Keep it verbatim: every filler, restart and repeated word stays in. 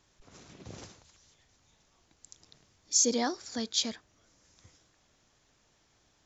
сериал флетчер